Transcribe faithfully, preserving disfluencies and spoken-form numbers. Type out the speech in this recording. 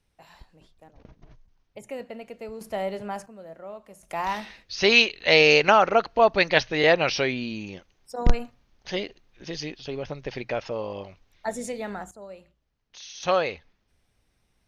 Ah, mexicano. Es que depende qué te gusta. ¿Eres más como de rock, ska? Sí, eh, no, rock pop en castellano soy... Soy. Sí, sí, sí, soy bastante fricazo. Así se llama, soy. Soy.